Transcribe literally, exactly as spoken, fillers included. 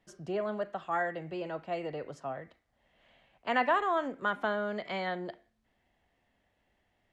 dealing with the hard and being okay that it was hard. And I got on my phone and